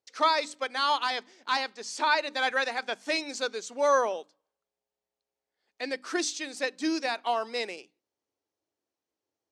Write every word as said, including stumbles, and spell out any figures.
Christ, but now I have, I have decided that I'd rather have the things of this world. And the Christians that do that are many.